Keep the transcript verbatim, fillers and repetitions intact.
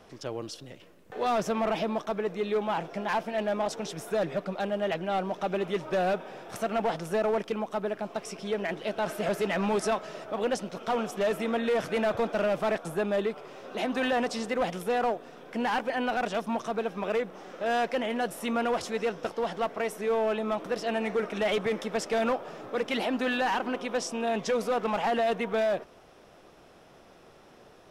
انت هو النصف النهائي. واو سما الرحيم المقابله ديال اليوم كنا عارفين انها ما غتكونش بالسهل بحكم اننا لعبنا المقابله ديال الذهاب خسرنا بواحد الزيرو، ولكن المقابله كانت تكتيكيه من عند الاطار السي حسين عموته، ما بغيناش نتلقاو نفس الهزيمه اللي خديناها كونتر فريق الزمالك. الحمد لله نتيجه ديال واحد الزيرو كنا عارفين ان غنرجعوا في المقابله في المغرب. آه كان عندنا هذه السيمانه واحد شويه ديال الضغط واحد لابريسيون اللي ما نقدرش انني نقول لك اللاعبين كيفاش كانوا، ولكن الحمد لله عرفنا كيفاش نتجاوزوا هذه المرحله هذه.